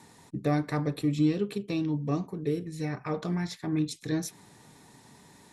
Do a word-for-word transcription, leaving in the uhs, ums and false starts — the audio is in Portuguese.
Então acaba que o dinheiro que tem no banco deles é automaticamente transferido